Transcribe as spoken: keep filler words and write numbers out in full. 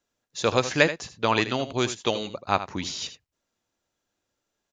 se reflète dans les nombreuses tombes à puits.